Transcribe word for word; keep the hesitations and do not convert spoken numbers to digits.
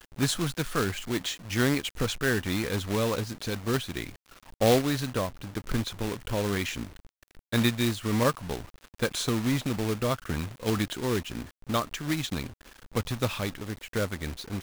This was the first which, during its prosperity as well as its adversity, always adopted the principle of toleration, and it is remarkable that so reasonable a doctrine owed its origin, not to reasoning, but to the height of extravagance and